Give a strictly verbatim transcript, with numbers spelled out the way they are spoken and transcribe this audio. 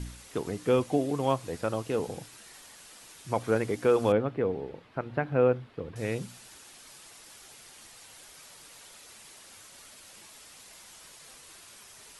kiểu cái cơ cũ đúng không, để cho nó kiểu mọc ra những cái cơ mới nó kiểu săn chắc hơn kiểu thế.